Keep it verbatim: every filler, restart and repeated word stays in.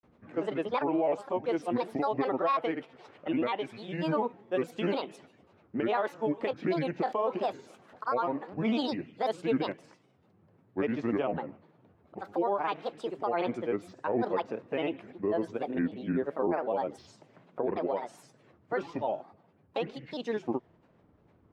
because of his never lost focus on the small demographic, and that is you, the student. May our school continue to focus on we, the students. Ladies and gentlemen, before I get too far into this, I would like to thank those that made the year for what it was, for what it was. First of all, thank you teachers for